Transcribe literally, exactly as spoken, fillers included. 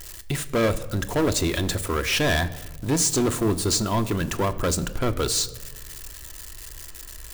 If birth and quality enter for a share, this still affords us an argument to our present purpose.